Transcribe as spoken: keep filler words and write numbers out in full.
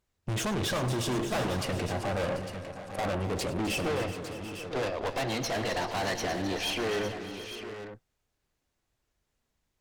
你说你上次是半年前给他发的发的那个简历是吗？对，对我半年前给他发的简历是